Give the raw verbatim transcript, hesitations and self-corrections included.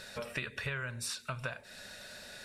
the appearance of that